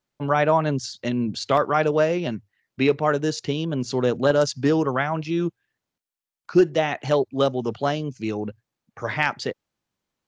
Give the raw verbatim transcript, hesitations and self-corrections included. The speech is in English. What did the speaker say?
right on and and start right away and be a part of this team and sort of let us build around you? Could that help level the playing field? Perhaps it